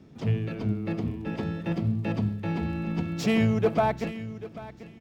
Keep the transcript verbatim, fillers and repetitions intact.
Chew, chew tobacco.